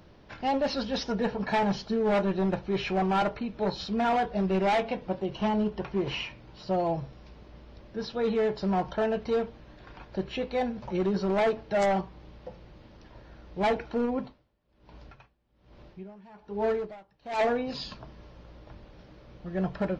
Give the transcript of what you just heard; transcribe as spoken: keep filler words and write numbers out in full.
And this is just a different kind of stew other than the fish one. A lot of people smell it and they like it, but they can't eat the fish. So this way here, it's an alternative to chicken. It is a light, uh, light food. You don't have to worry about the calories. We're going to put a